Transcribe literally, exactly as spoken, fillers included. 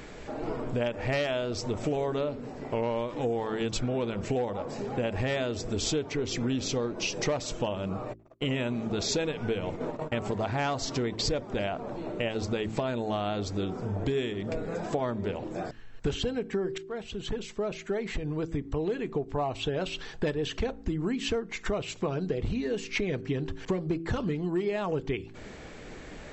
that has the Florida, or, or it's more than Florida, that has the Citrus Research Trust Fund in the Senate bill, and for the House to accept that as they finalize the big farm bill. The senator expresses his frustration with the political process that has kept the Research Trust Fund that he has championed from becoming reality.